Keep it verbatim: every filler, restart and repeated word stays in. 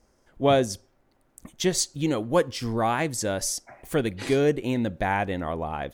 was just, you know, what drives us for the good and the bad in our lives.